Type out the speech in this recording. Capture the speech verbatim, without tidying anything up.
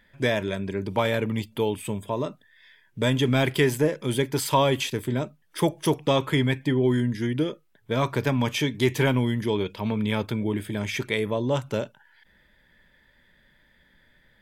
değerlendirildi. Bayern Münih'te olsun falan. Bence merkezde özellikle sağ içte falan çok çok daha kıymetli bir oyuncuydu. Ve hakikaten maçı getiren oyuncu oluyor. Tamam Nihat'ın golü falan şık eyvallah da